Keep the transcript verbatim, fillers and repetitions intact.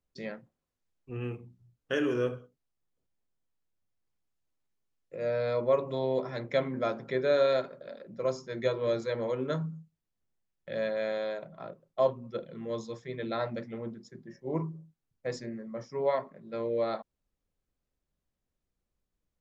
يعني. امم حلو ده. آه، وبرضه هنكمل بعد كده آه، دراسة الجدوى زي ما قلنا. آه، قبض الموظفين اللي عندك لمدة ست شهور، بحيث إن المشروع اللي هو